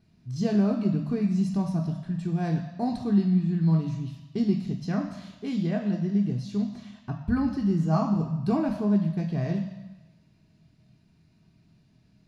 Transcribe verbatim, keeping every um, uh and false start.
dialogue et de coexistence interculturelle entre les musulmans, les juifs et les chrétiens. Et hier, la délégation a planté des arbres dans la forêt du K K L